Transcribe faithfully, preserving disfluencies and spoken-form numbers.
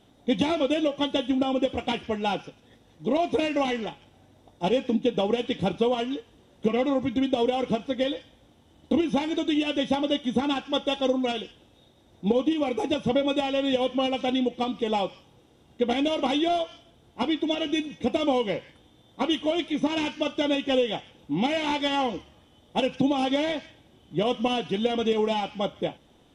की ज्यामध्ये लोकांच्या जीवनामध्ये प्रकाश पडला असेल, ग्रोथ रेट वाढला. अरे तुमचे दौऱ्याचे खर्च वाढले, करोडो रुपये तुम्ही दौऱ्यावर खर्च केले. तुम्ही सांगत होते या देशामध्ये किसान आत्महत्या करून राहिले. मोदी वर्धाच्या सभेमध्ये आलेले यवतमाळला त्यांनी मुक्काम केला होता कि बहनों और भाइयों, अभी तुम्हारे दिन खत्म हो गए, अभी कोई किसान आत्महत्या नहीं करेगा, मैं आ गया हूं. अरे तुम आ गए, यवतमाळ जिल्ह्यामध्ये एवढ्या आत्महत्या.